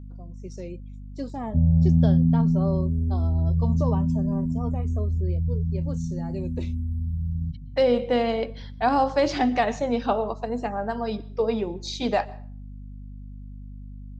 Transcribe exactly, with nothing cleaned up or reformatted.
东西，所以就算就等到时候呃工作完成了之后再收拾也不也不迟啊，对不对？对对，然后非常感谢你和我分享了那么多有趣的